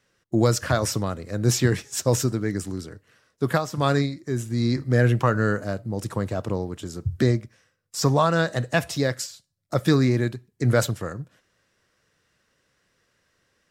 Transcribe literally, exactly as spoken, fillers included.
was Kyle Samani. And this year, he's also the biggest loser. So Kyle Samani is the managing partner at Multicoin Capital, which is a big Solana and F T X affiliated investment firm.